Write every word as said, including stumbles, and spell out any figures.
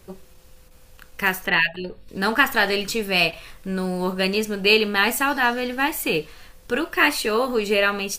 castrado, não castrado ele tiver no organismo dele, mais saudável ele vai ser. Pro cachorro, geralmente